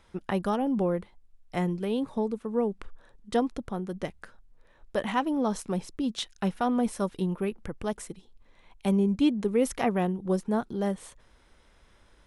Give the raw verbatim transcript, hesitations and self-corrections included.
I got on board, and laying hold of a rope, jumped upon the deck. But having lost my speech, I found myself in great perplexity, and indeed the risk I ran was not less